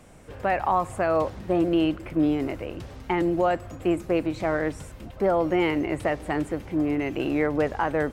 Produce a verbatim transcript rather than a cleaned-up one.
But also they need community. And what these baby showers build in is that sense of community. You're with other